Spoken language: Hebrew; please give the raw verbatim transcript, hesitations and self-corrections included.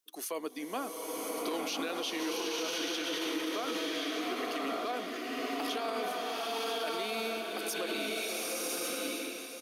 תקופה מדהימה, פתאום שני אנשים יכולים להחליט שהם מקימים בנק, ומקימים בנק. עכשיו, אני עצמאי.